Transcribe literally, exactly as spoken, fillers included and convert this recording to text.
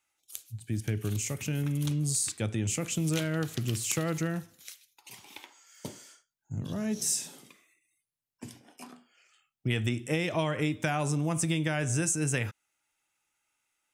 Piece of paper instructions. Got the instructions there for this charger. All right. We have the A R eight thousand. Once again, guys, this is a